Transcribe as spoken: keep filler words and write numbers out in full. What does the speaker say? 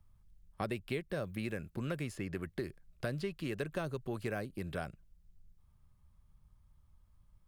அதைக் கேட்ட அவ்வீரன் புன்னகை செய்துவிட்டு, தஞ்சைக்கு எதற்காகப் போகிறாய் என்றான்.